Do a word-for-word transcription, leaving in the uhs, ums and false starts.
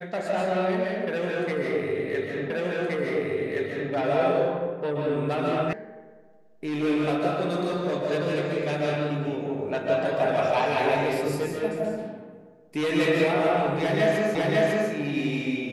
¿Qué pasaba? Eh? Creo que el, creo que el jugador con más y lo empató con otro portero mexicano, la Tota Carvajal, a los sesenta. Tiene cuatro mundiales y